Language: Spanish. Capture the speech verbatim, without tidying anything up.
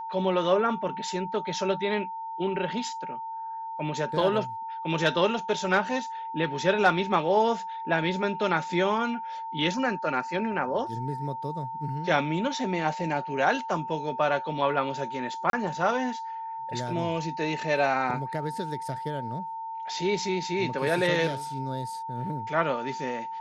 cómo lo doblan porque siento que solo tienen un registro. Como si a todos los, Claro. como si a todos los personajes le pusieran la misma voz, la misma entonación, y es una entonación y una voz Y el mismo todo. Ujú. que a mí no se me hace natural tampoco para cómo hablamos aquí en España, ¿sabes? Es Claro. como si te dijera, Como que a veces le exageran, ¿no? sí, sí, sí, Como te que voy a si soy leer, así no es. Ujú. claro, dice,